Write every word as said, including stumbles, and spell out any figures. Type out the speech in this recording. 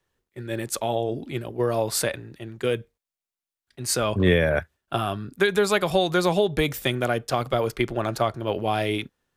and then it's all, you know, we're all set and, and good. And so, yeah, um, there, there's like a whole, there's a whole big thing that I talk about with people when I'm talking about why